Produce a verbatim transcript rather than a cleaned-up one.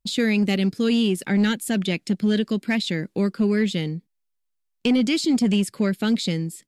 ensuring that employees are not subject to political pressure or coercion. In addition to these core functions,